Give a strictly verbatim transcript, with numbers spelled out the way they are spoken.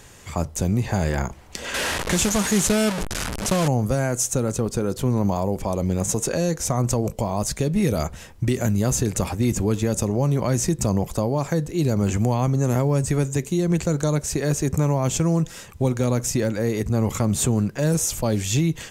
حتى النهاية. كشف حساب تارون فات ثلاثة وثلاثين المعروف على منصة إكس عن توقعات كبيرة بأن يصل تحديث واجهة الون يو آي ستة نقطة واحد إلى مجموعة من الهواتف الذكية مثل الجالاكسي اس اثنين وعشرين والجالاكسي ال اي اثنين وخمسين اس خمسة جي